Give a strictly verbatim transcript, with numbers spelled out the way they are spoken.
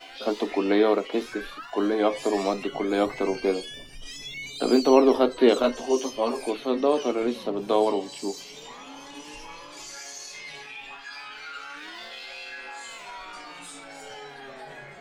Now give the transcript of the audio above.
دخلت الكلية وركزت في الكلية أكتر ومواد الكلية أكتر وكده. طب انت برضو خدت خدت خطوة في حوار الكورسات دوت ولا لسه بتدور وبتشوف؟